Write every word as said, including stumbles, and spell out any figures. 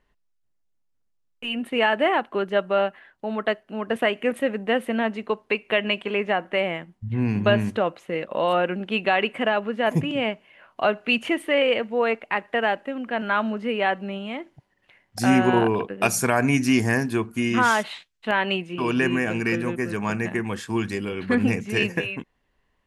Scene से याद है आपको, जब अ, वो मोटर मोटरसाइकिल से विद्या सिन्हा जी को पिक करने के लिए जाते हैं हम्म बस हम्म। स्टॉप से, और उनकी गाड़ी खराब हो जाती है, और पीछे से वो एक एक्टर आते हैं, उनका नाम मुझे याद नहीं है। जी, वो एक्टर, असरानी जी हैं जो कि हाँ, शानी जी, शोले जी में बिल्कुल अंग्रेजों के बिल्कुल जमाने के मशाल। मशहूर जेलर बने थे। जी जी।